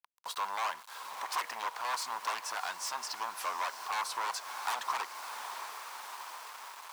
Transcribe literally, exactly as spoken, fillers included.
online, protecting your personal data and sensitive info like passwords and credit